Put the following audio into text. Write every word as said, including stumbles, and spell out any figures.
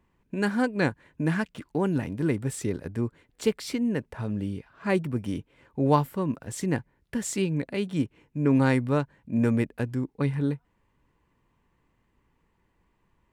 ꯅꯍꯥꯛꯅ ꯅꯍꯥꯛꯀꯤ ꯑꯣꯟꯂꯥꯏꯟꯗ ꯂꯩꯕ ꯁꯦꯜ ꯑꯗꯨ ꯆꯦꯛꯁꯤꯟꯅ ꯊꯝꯂꯤ ꯍꯥꯏꯕꯒꯤ ꯋꯥꯐꯝ ꯑꯁꯤꯅ ꯇꯁꯦꯡꯅ ꯑꯩꯒꯤ ꯅꯨꯡꯉꯥꯏꯕ ꯅꯨꯃꯤꯠ ꯑꯗꯨ ꯑꯣꯏꯍꯜꯂꯦ ꯫